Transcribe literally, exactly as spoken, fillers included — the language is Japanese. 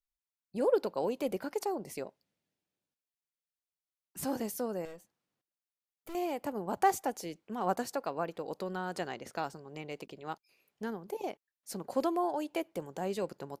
夜とか置いて出かけちゃうんですよ。そうです、そうです。で、多分私たち、まあ私とか割と大人じゃないですか、その年齢的には。なので、その子供を置いてっても大丈夫と思っ